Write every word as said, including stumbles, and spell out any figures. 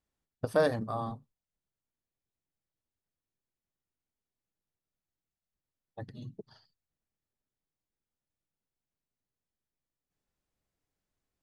انت فاهم؟ اه. اكيد.